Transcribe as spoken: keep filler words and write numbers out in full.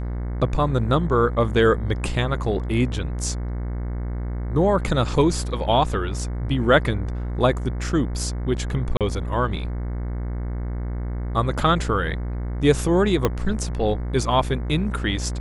upon the number of their mechanical agents. Nor can a host of authors be reckoned like the troops which compose an army. On the contrary, the authority of a principle is often increased